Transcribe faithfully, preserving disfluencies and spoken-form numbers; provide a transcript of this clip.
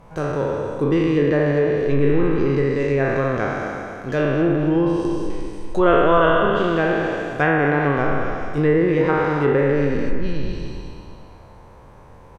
taw ko ɓeygel danel e ngel woni e nder ɓeygeyal gongal ngal buubu rose kural oral hokkingal banggue nanongal ina rewi hakkude ɓeygeji ɗiɗi